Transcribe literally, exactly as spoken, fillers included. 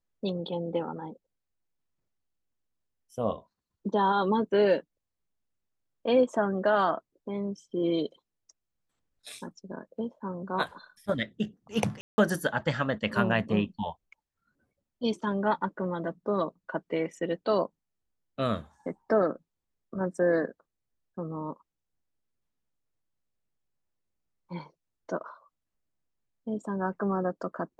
人間ではない。そう。じゃあ、まず、A さんが天使、あ、違う、A さんが、あ、そうね、一個ずつ当てはめて考えていこう。うんうん、A さんが悪魔だと仮定すると、うん。えっと、まず、その、えっと、A さんが悪魔だと仮